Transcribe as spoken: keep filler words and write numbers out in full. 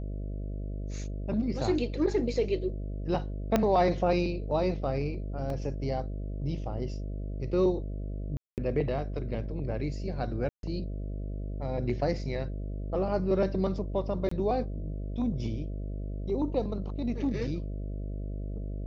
Kan bisa. Masa gitu, masa bisa gitu? Lah, kan wifi wifi uh, setiap device itu beda-beda tergantung dari si hardware si uh, device-nya. Kalau hardware cuma support sampai dua G, ya udah mentoknya di two G. Mm-hmm.